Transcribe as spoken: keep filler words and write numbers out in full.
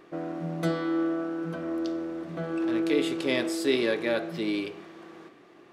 And in case you can't see, I got the